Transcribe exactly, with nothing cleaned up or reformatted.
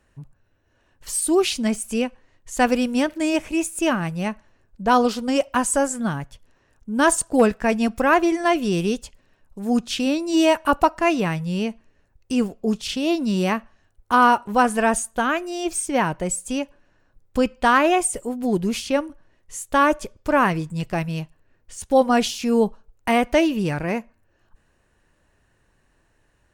В сущности, современные христиане должны осознать, насколько неправильно верить в учение о покаянии и в учение о возрастании в святости, пытаясь в будущем стать праведниками с помощью этой веры,